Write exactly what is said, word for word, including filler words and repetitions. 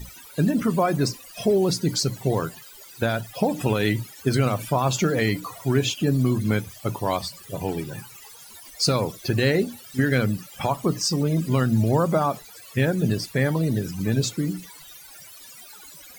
and then provide this holistic support that hopefully is going to foster a Christian movement across the Holy Land. So today, we're going to talk with Salim, learn more about him and his family and his ministry.